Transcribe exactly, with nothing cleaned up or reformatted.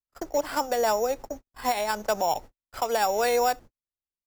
คือกูทำไปแล้วเว้ยกูพยายามจะบอกเขาแล้วเว้ยว่า